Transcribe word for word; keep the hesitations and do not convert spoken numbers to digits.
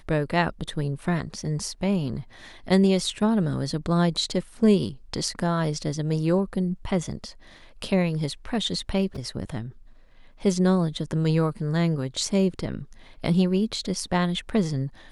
broke out between France and Spain, and the astronomer was obliged to flee, disguised as a Majorcan peasant, carrying his precious papers with him. His knowledge of the Majorcan language saved him, and he reached a Spanish prison